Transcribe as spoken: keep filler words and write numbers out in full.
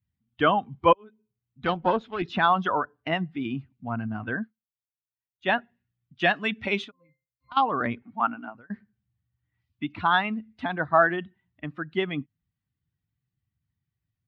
Don't boast, don't boastfully challenge or envy one another. Gent, gently, patiently tolerate one another. Be kind, tender-hearted, and forgiving.